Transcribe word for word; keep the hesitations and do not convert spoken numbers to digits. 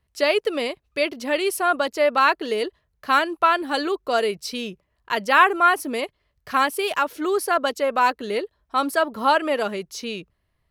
चैतमे पेटझड़ीसँ बचयबाक लेल खान पान हल्लुक करैत छी आ जाड़ मासमे खाँसी आ फ्लू सँ बचयबाक लेल हमसब घरमे रहैत छी।